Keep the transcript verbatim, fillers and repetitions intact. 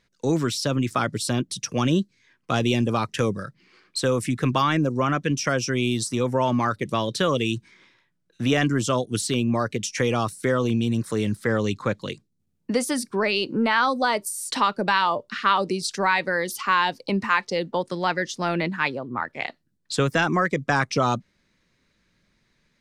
over seventy-five percent to twenty by the end of October. So if you combine the run-up in treasuries, the overall market volatility, the end result was seeing markets trade off fairly meaningfully and fairly quickly. This is great. Now let's talk about how these drivers have impacted both the leveraged loan and high yield market. So with that market backdrop,